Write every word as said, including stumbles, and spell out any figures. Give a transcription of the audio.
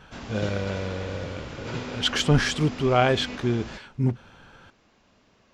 uh, as questões estruturais que no